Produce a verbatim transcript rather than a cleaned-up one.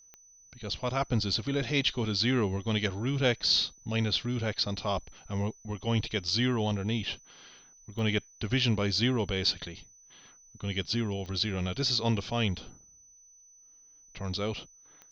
Because what happens is if we let h go to zero, we're going to get root x minus root x on top, and we're, we're going to get zero underneath. We're going to get division by zero basically. We're going to get zero over zero. Now this is undefined, turns out.